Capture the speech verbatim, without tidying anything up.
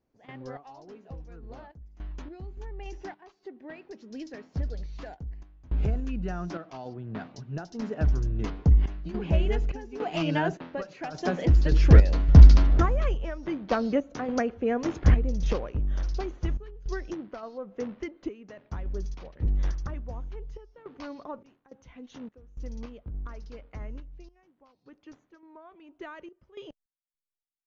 and we're always overlooked. Rules were made for us to break, which leaves our siblings shook. Hand-me-downs are all we know. Nothing's ever new. You hate us because you ain't us, but trust us, it's the truth. Hi, I am the youngest. I'm my family's pride and joy. My siblings were irrelevant the day that I was born. I walk into the room, all the attention goes to me. I get anything I want with just a mommy, daddy, please.